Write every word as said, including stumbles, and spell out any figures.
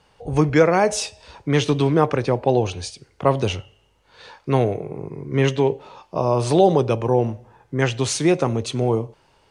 выбирать между двумя противоположностями. Правда же? Ну, между э, злом и добром, между светом и тьмою.